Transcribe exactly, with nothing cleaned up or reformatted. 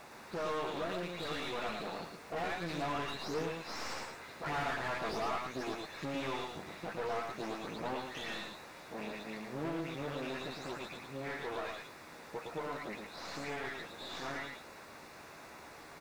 So let me show you what I'm doing. As you notice, this pattern has a lot to do with feel, has a lot to do with emotion, and if you really, really listen to it, you can hear the like, the pulling through the spirit, the strength,